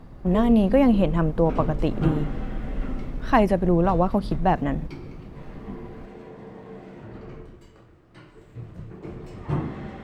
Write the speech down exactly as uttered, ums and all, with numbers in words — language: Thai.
หน้านี้ก็ยังเห็นทำตัวปกติดีใครจะไปรู้หรอกว่าเขาคิดแบบนั้น